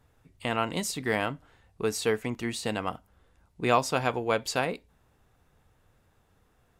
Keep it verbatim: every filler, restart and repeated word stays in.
and on Instagram with Surfing Through Cinema. We also have a website,